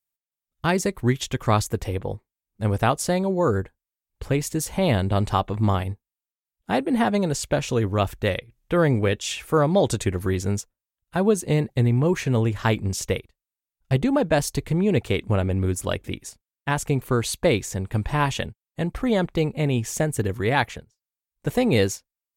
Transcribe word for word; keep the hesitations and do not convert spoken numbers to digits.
Isaac reached across the table, and without saying a word, placed his hand on top of mine. I had been having an especially rough day, during which, for a multitude of reasons, I was in an emotionally heightened state. I do my best to communicate when I'm in moods like these, asking for space and compassion, and preempting any sensitive reactions. The thing is,